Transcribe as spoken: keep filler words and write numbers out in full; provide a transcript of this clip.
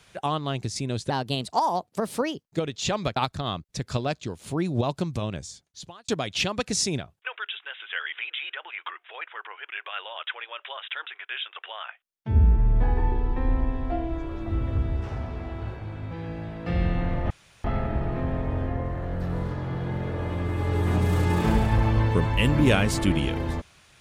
online casino-style games, all for free. Go to Chumba dot com to collect your free welcome bonus. Sponsored by Chumba Casino. No purchase necessary. V G W Group. Void where prohibited by law. twenty-one plus. Terms and conditions apply. From N B I Studios,